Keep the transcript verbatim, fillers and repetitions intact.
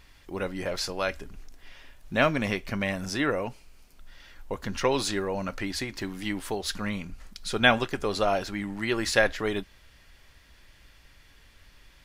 whatever you have selected. Now I'm going to hit Command zero or Control zero on a P C to view full screen. So now look at those eyes. We really saturated